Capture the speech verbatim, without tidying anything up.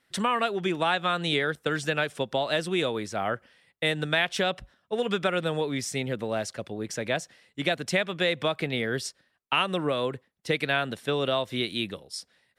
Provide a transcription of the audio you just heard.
Tomorrow night we'll be live on the air, Thursday Night Football, as we always are. And the matchup, a little bit better than what we've seen here the last couple weeks, I guess. You got the Tampa Bay Buccaneers on the road taking on the Philadelphia Eagles.